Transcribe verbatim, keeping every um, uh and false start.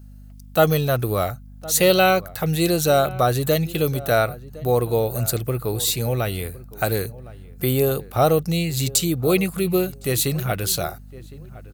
तामिलनाडुआ से लाख थामजि रोजा बाजिदाइन किल'मिटार बर्ग ओनसोलफोरखौ सिङाव लायो आरो बेयो भारतनि जिथि बयनिख्रुइबो देरसिन हादोरसा।